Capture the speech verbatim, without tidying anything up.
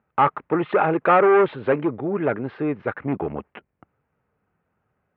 اکھ پُلسہٕ اہلکار اوس زنگہِ گوٗلۍ لگنہٕ سۭتۍ زخمی گوٚمُت۔